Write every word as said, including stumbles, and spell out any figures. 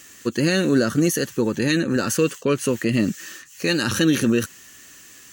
פירותיהן ולהכניס את פירותיהן ולעשות כל צורכיהן. כן, אכן רכבי